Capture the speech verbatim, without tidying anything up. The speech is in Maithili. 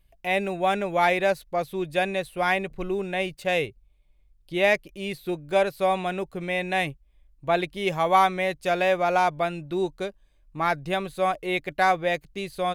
एन वन वायरस पशुजन्य स्वाइन फ्लू नै छै, किएक ई सुग्गर सँ मनुक्खमे नहि, बल्कि हवामे चलयवला बन्दूक माध्यमसँ एकटा व्यक्ति सँ